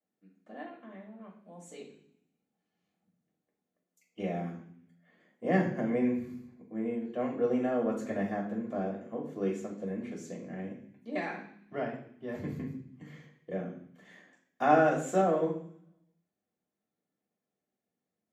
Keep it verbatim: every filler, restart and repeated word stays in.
But I don't I don't know. We'll see. Yeah. Yeah, I mean, we don't really know what's going to happen, but hopefully something interesting, right? Yeah. Right, yeah. Yeah. Uh, so,